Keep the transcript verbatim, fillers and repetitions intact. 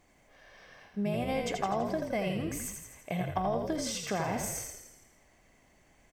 manage all the things and all the stress